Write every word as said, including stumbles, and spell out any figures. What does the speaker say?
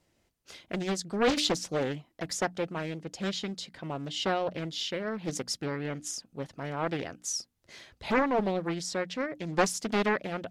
And he has graciously accepted my invitation to come on the show and share his experience with my audience. Paranormal researcher, investigator, and